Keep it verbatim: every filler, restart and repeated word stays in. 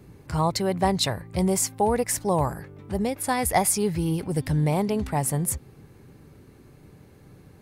Call to adventure in this Ford Explorer, the midsize S U V with a commanding presence,